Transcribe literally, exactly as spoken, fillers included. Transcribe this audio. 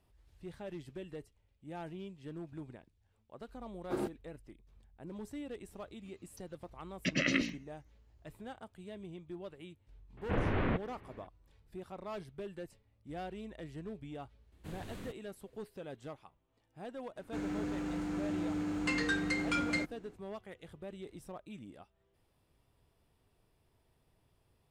في خارج بلدة يارين جنوب لبنان. وذكر مراسل إرتي أن مسيرة إسرائيلية استهدفت عناصر من حزب الله أثناء قيامهم بوضع برج مراقبة في خراج بلدة يارين الجنوبية، ما أدى إلى سقوط ثلاث جرحى. هذا وأفاد موقع إخبارية هذا وأفادت مواقع إخبارية إسرائيلية